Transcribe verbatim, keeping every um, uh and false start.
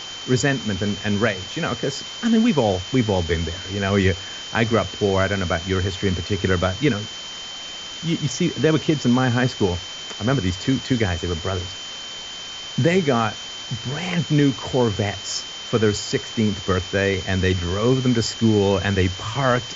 resentment and, and rage, you know, because, I mean, we've all we've all been there. You know, you, I grew up poor. I don't know about your history in particular, but, you know, you, you see, there were kids in my high school. I remember these two two guys, they were brothers. They got brand new Corvettes for their sixteenth birthday, and they drove them to school, and they parked